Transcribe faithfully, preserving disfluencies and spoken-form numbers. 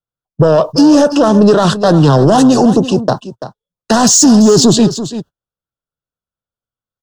bahwa Ia telah menyerahkan nyawanya untuk kita. Kasih Yesus itu